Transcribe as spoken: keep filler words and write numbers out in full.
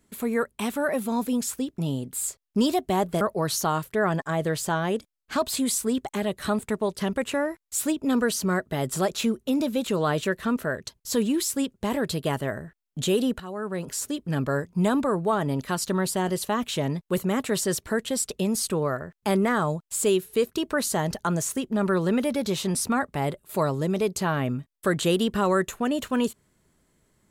For your ever-evolving sleep needs. Need a bed that or softer on either side? Helps you sleep at a comfortable temperature? Sleep Number Smart Beds let you individualize your comfort, so you sleep better together. J D Power ranks Sleep Number number one in customer satisfaction with mattresses purchased in-store. And now, save fifty percent on the Sleep Number Limited Edition Smart Bed for a limited time. For J D Power twenty twenty...